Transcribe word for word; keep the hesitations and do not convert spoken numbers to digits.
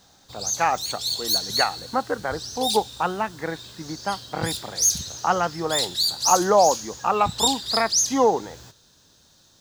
la caccia, quella legale, ma per dare sfogo all'aggressività repressa, alla violenza, all'odio, alla frustrazione.